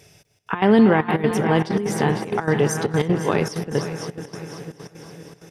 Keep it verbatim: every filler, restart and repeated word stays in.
Island Records allegedly sent the artist an invoice for the